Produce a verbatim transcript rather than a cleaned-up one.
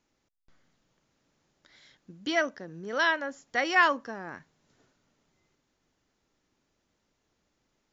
белка милана стоялка